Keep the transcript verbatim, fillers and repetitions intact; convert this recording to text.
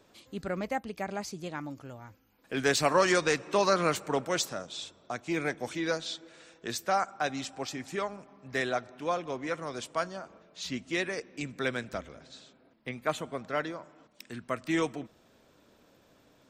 y promete aplicarla si llega a Moncloa. El desarrollo de todas las propuestas aquí recogidas está a disposición del actual Gobierno de España si quiere implementarlas. En caso contrario, el Partido Popular